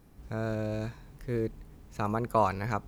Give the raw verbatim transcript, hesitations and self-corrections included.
เอ่อคือสามวันก่อนนะครับ